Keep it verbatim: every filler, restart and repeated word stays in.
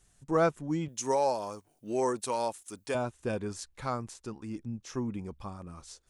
breath we draw wards off the death that is constantly intruding upon us.